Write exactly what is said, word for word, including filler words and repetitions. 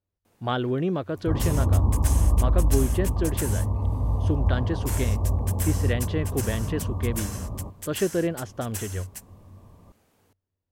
मालवणी म्हाका चडशें नाका. म्हाका गोंयचेंच चडशें जाय. सुंगटांचें सुकें, तिसऱ्यांचें खुब्यांचें सुकेंबी, तशे तरेन आसता आमचें जेवण.